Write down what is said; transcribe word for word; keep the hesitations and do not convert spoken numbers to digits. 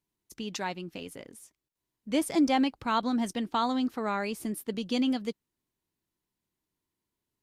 speed driving phases. This endemic problem has been following Ferrari since the beginning of the